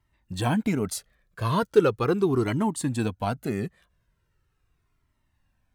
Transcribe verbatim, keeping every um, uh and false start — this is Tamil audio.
ஜான்டி ரோட்ஸ் காத்துல பறந்து ஒரு ரன் அவுட் செஞ்சத பாத்து